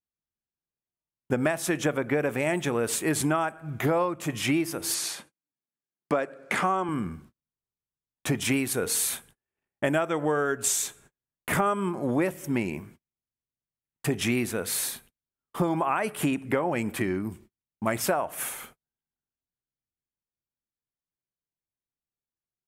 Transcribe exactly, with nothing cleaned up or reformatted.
The message of a good evangelist is not go to Jesus, but come to Jesus. In other words, come with me to Jesus, whom I keep going to myself.